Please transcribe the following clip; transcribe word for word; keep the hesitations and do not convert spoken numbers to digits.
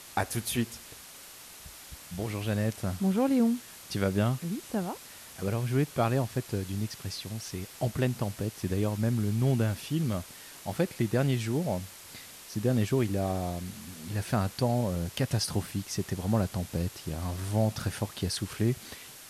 À tout de suite. Bonjour Jeannette. Bonjour Léon. Tu vas bien ? Oui, ça va. Alors je voulais te parler en fait d'une expression, c'est en pleine tempête. C'est d'ailleurs même le nom d'un film. En fait, les derniers jours, ces derniers jours, il a, il a fait un temps euh, catastrophique. C'était vraiment la tempête. Il y a un vent très fort qui a soufflé.